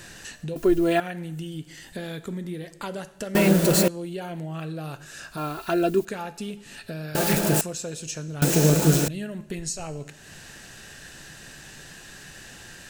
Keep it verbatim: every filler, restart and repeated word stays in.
Dopo i due anni di eh, come dire, adattamento, se vogliamo, alla, a, alla Ducati, eh, ecco, forse adesso ci andrà anche qualcosina. Io non pensavo che